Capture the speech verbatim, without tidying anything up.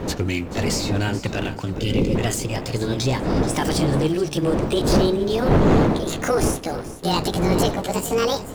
Strumento impressionante per raccontare i più grossi della tecnologia. Sta facendo dell'ultimo decennio che il costo della tecnologia computazionale